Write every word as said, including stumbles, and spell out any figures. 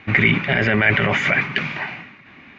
Agree, as a matter of fact.